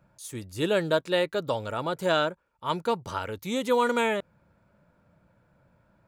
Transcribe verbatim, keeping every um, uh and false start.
स्वित्झर्लंडांतल्या एका दोंगरामाथ्यार आमकां भारतीय जेवण मेळ्ळें.